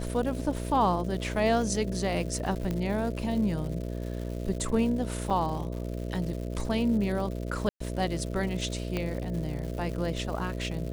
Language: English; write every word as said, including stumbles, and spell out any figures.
foot of the fall, the trail zigzags up a narrow canyon between the fall and a plain mural cliff that is burnished here and there by glacial action.